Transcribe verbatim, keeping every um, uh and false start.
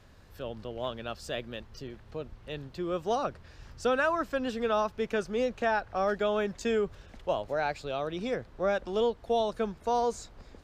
filmed a long enough segment to put into a vlog. So now we're finishing it off because me and Kat are going to, well, we're actually already here. We're at the Little Qualicum Falls.